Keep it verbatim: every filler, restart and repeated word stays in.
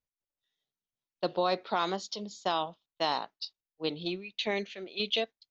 The boy promised himself that, when he returned from Egypt,